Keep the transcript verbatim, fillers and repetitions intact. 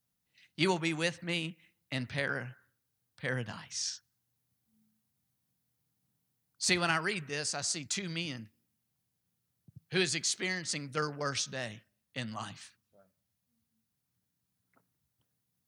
You will be with me in para, paradise. See, when I read this, I see two men who is experiencing their worst day in life.